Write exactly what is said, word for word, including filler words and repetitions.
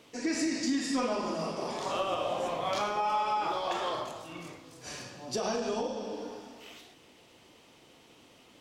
किसी चीज को ना बनाता। चाहे लोग